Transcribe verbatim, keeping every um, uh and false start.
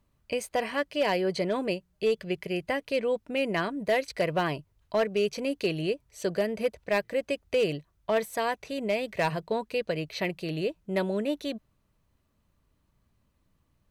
इस तरह के आयोजनों में एक विक्रेता के रूप में नाम दर्ज करवाएँ और बेचने के लिए सुगंधित प्राकृतिक तेल और साथ ही नए ग्राहकों के परीक्षण के लिए नमूने की